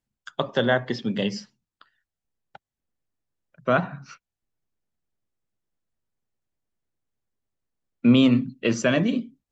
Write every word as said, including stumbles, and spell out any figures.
اكتر لاعب كسب الجايزه. فمين السنه دي؟